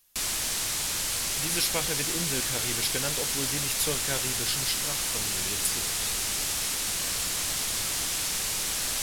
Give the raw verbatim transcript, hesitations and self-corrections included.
Diese Sprache wird Inselkaribisch genannt, obwohl sie nicht zur karibischen Sprachfamilie zählt.